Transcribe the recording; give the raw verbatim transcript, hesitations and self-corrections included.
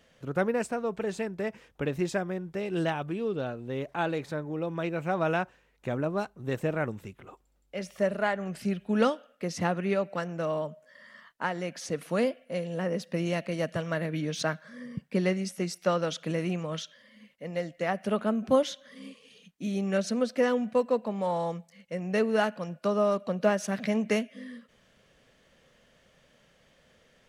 Pero también ha estado presente precisamente la viuda de Alex Angulo, Mayra Zabala, que hablaba de cerrar un ciclo. Es cerrar un círculo que se abrió cuando Alex se fue, en la despedida aquella tan maravillosa que le disteis todos, que le dimos en el Teatro Campos, y nos hemos quedado un poco como en deuda con, todo, con toda esa gente.